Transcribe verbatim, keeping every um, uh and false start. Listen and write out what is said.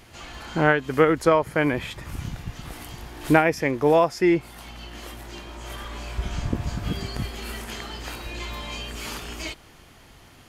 Alright, the boat's all finished. Nice and glossy.